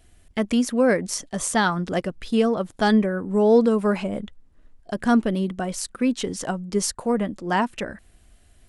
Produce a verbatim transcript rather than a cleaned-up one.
At these words, a sound like a peal of thunder rolled overhead, accompanied by screeches of discordant laughter.